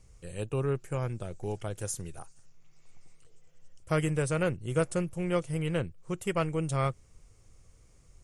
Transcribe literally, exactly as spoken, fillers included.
애도를 표한다고 밝혔습니다. 박인 대사는 이 같은 폭력 행위는 후티 반군 장악